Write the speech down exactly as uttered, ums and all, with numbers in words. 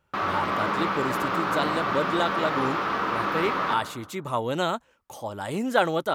भारतांतले परिस्थितींत जाल्ल्या बदलाक लागून म्हाका एक आशेची भावना खोलायेन जाणवता.